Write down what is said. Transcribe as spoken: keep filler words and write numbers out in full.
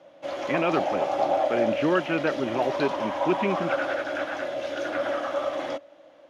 and other places, but in Georgia that resulted in flipping control.